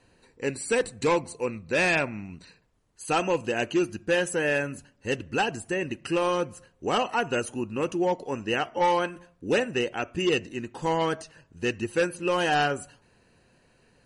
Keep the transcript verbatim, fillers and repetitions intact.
and set dogs on them. Some of the accused persons had blood-stained clothes, while others could not walk on their own when they appeared in court, the defense lawyers